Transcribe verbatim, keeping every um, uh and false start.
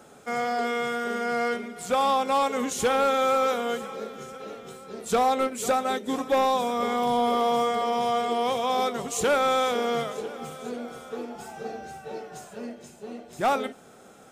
Canan Hüseyin, canım sana kurban Hüseyin. Gel